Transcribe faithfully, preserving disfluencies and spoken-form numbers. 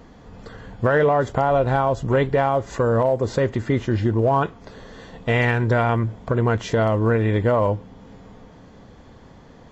Very large pilot house, rigged out for all the safety features you'd want, and um, pretty much uh, ready to go.